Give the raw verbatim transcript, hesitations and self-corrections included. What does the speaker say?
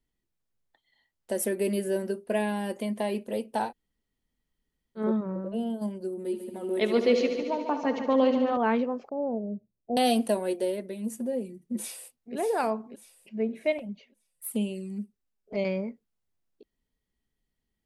tá se organizando pra tentar ir pra Itália. Aham. Voltando, meio que uma lua Aí de mel. vocês, tipo, vão passar, tipo, a lua de mel lá e vão ficar um ano. É, então, a ideia é bem isso daí. Legal. Bem diferente. Sim. É.